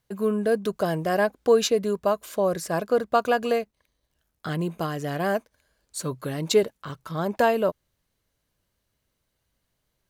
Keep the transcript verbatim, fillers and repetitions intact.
गुंड दुकानदारांक पयशे दिवपाक फोर्सार करपाक लागले आनी बाजारांत सगळ्यांचेर आकांत आयलो.